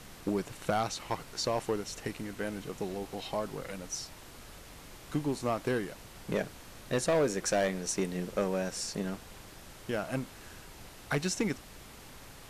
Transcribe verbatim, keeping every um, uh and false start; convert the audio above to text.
with fast software that's taking advantage of the local hardware, and it's Google's not there yet. Yeah, it's always exciting to see a new O S, you know. Yeah, and I just think it's